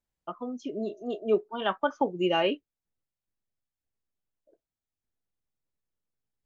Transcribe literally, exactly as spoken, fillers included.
và không chịu nhịn nhịn nhục hay là khuất phục gì đấy.